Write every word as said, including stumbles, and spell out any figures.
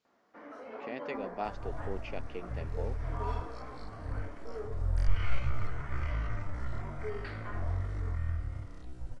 Can I take a bus to Po Chiak Keng Temple?